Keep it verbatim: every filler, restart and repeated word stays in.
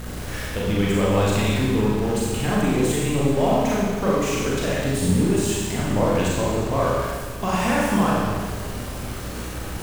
W H Y Y's Kenny Cooper reports the county is taking a long-term approach to protect its newest and largest public park, a half-mile